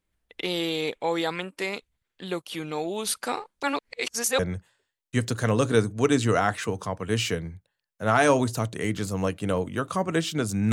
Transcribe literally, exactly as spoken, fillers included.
eh, obviamente lo que uno busca, bueno, es este And you have to kinda look at it, what is your actual competition? And I always talk to agents, I'm like, you know, your competition is